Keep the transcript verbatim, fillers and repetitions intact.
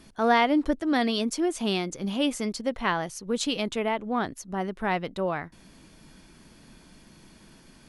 Aladdin put the money into his hand and hastened to the palace, which he entered at once by the private door.